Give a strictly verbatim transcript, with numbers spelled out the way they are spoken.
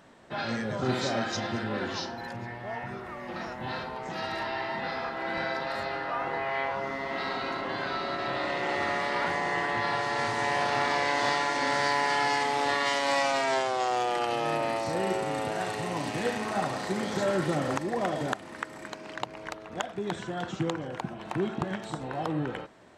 in the full size configuration. Arizona, well done. That'd be a scratch-built airplane. Blueprints and a lot of wood.